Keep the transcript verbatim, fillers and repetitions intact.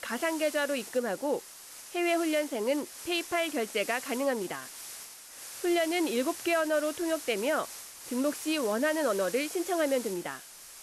가상계좌로 입금하고 해외 훈련생은 페이팔 결제가 가능합니다. 훈련은 일곱 개 언어로 통역되며 등록 시 원하는 언어를 신청하면 됩니다.